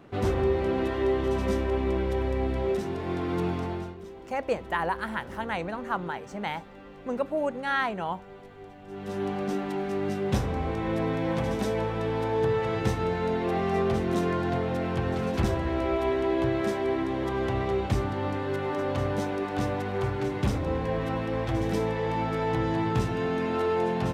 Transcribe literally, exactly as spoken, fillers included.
แค่เปลี่ยนจานและอาหารข้างในไม่ต้องทำใหม่ใช่ไหมมึงก็พูดง่ายเนาะ